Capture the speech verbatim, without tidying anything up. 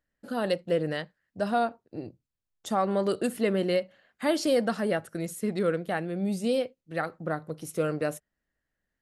aletlerine, daha ıı, çalmalı, üflemeli, her şeye daha yatkın hissediyorum kendimi. Müziğe bırak bırakmak istiyorum biraz.